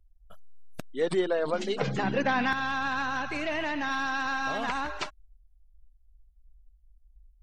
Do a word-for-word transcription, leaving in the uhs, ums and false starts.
ఏది ఇలా ఇవ్వండి.